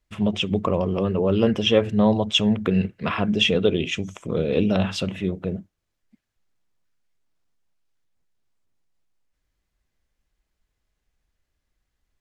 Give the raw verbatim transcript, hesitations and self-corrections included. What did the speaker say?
في ماتش بكرة، ولا ولا انت شايف ان هو ماتش ممكن محدش يقدر يشوف ايه اللي هيحصل فيه وكده؟